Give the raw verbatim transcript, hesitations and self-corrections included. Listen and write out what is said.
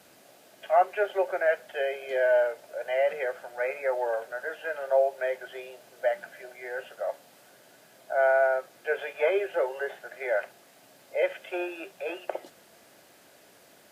I'm just looking at a uh, an ad here from Radio World. Now, this is in an old magazine back a few years ago. Uh, there's a Yaesu listed here, F T eight